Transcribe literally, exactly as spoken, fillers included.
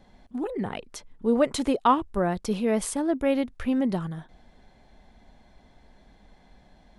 One night, we went to the opera to hear a celebrated prima donna.